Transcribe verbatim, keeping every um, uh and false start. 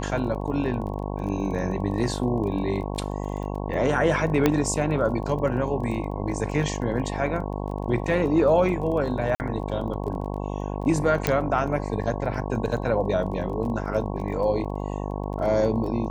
خلى كل اللي بيدرسوا واللي اي اي حد بيدرس يعني بقى بيكبر دماغه، بي... ما بيذاكرش، ما بيعملش حاجه، وبالتالي الاي اي هو اللي هيعمل الكلام ده كله. قيس بقى الكلام ده عندك في دكاتره، حتى الدكاتره بقوا بيعملوا لنا حاجات بالاي اي.